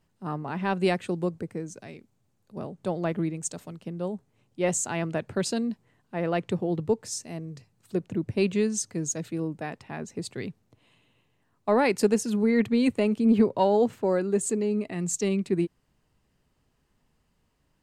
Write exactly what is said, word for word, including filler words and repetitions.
Um, I have the actual book because I, well, don't like reading stuff on Kindle. Yes, I am that person. I like to hold books and flip through pages because I feel that has history. All right, so this is Weird Me, thanking you all for listening and staying to the